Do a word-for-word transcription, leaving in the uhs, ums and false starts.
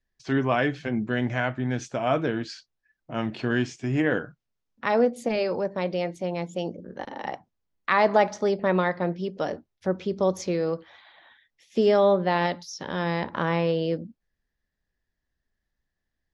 through life and bring happiness to others. I'm curious to hear. I would say with my dancing, I think that I'd like to leave my mark on people, for people to feel that uh, I